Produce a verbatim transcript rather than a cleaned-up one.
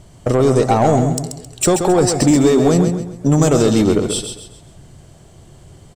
Arroyo de Ahón, Choco escribe buen número de libros.